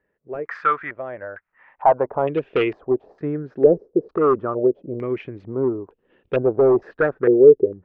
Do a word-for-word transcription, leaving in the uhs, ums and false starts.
like Sophie Viner, had the kind of face which seems less the stage on which emotions move than the very stuff they work in.